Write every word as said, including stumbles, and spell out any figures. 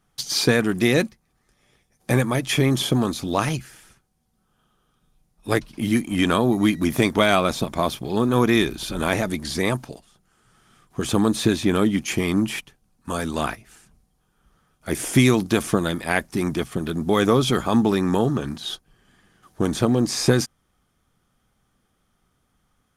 said or did, and it might change someone's life. Like, you you know, we, we think, well, that's not possible. Well, no, it is. And I have examples where someone says, you know, you changed my life. I feel different. I'm acting different. And boy, those are humbling moments when someone says